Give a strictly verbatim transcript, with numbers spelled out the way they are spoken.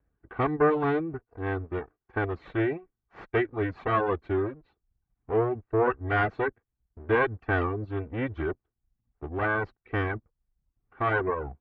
Cumberland and the Tennessee, stately solitudes, old Fort Massac, dead towns in Egypt, the last camp, Cairo.